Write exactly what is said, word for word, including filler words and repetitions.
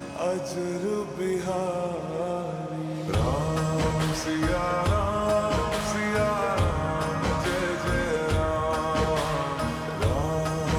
अजर बिहारी राम सिया राम सिया